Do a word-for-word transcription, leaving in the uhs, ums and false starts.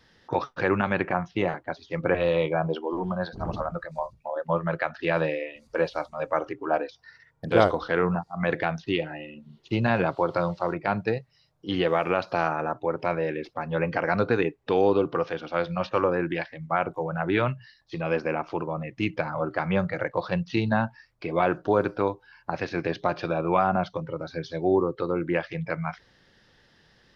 coger una mercancía, casi siempre grandes volúmenes, estamos hablando que mo- movemos mercancía de empresas, no de particulares. Entonces, Claro. coger una mercancía en China, en la puerta de un fabricante, y llevarla hasta la puerta del español, encargándote de todo el proceso, ¿sabes? No solo del viaje en barco o en avión, sino desde la furgonetita o el camión que recoge en China, que va al puerto, haces el despacho de aduanas, contratas el seguro, todo el viaje internacional